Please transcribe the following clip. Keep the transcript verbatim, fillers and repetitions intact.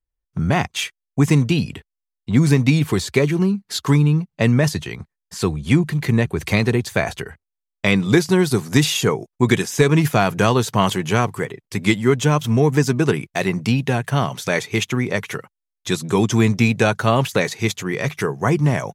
Match with Indeed. Use Indeed for scheduling, screening, and messaging so you can connect with candidates faster. And listeners of this show will get a seventy-five dollars sponsored job credit to get your jobs more visibility at Indeed.com slash History Extra. Just go to Indeed.com slash History Extra right now